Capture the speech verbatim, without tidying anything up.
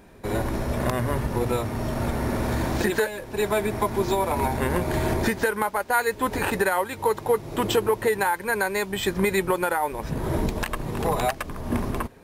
Da. Treba, treba biti pa pozoren. Uh-huh. Sicer ima pa tale tudi hidravliko, kot tudi če bilo kaj nagnjena, ne bi še zmeri bilo naravnost. Tako, ja.